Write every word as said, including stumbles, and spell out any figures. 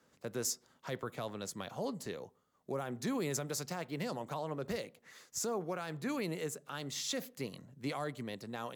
that this hyper-Calvinist might hold to. What I'm doing is I'm just attacking him. I'm calling him a pig. So what I'm doing is I'm shifting the argument and now